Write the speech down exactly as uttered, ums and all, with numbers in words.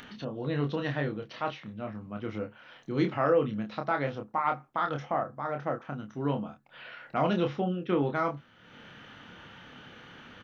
我跟你说，中间还有个插曲，你知道什么吗？就是有一盘肉里面，它大概是八八个串儿，八个串儿串的猪肉嘛。然后那个风，就我刚刚